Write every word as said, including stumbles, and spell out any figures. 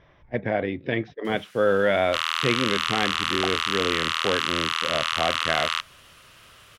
Hi, Patty. Thanks so much for uh, taking the time to do this really important uh, podcast.